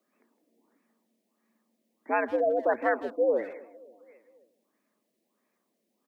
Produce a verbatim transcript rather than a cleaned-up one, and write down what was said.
Trying to figure out what that purpose is.